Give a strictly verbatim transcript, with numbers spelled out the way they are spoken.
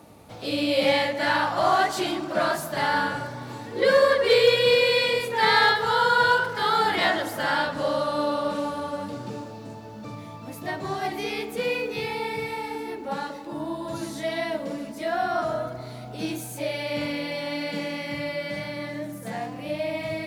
И это очень просто. Любить того, кто рядом с тобой. Мы с тобой дети неба, пусть же уйдет и все.